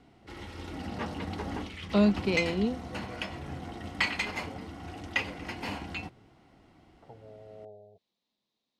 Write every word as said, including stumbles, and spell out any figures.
Okey. Como